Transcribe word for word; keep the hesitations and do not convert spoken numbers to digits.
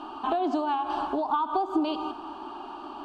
पर जो है वो आपस में